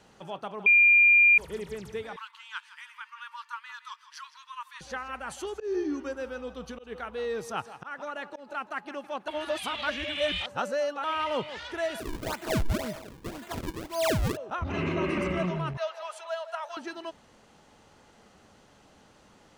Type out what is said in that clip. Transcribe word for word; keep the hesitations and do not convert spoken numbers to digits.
Volta pro... Ele penteia a Branquinha. Ele vai pro levantamento. Jogou bola fechada. Subiu. O Benevenuto tirou de cabeça. Agora é contra-ataque no Fortaleza. Rapagem de meio. Azeilalo. três, quatro, gol. Abrindo o lado esquerdo. Matheus Júcio. Leão tá rugindo no...